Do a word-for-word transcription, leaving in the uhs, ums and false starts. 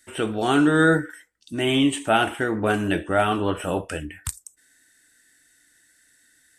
The Wanderers' main sponsor when the ground was opened.